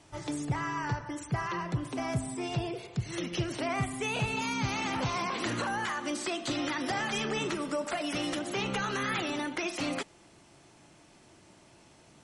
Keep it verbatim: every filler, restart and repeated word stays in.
Stop and stop confessing, confessing, yeah. Oh, I've been shaking, I love it when you go crazy. You think I'm my inhibitions.